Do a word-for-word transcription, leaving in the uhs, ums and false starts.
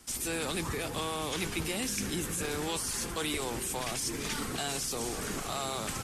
The Olympi- uh, Olympic Games, it uh, was Rio for us, uh, so uh,